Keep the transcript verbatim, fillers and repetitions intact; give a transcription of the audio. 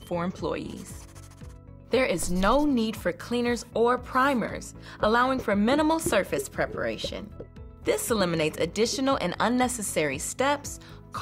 for employees. There is no need for cleaners or primers, allowing for minimal surface preparation. This eliminates additional and unnecessary steps,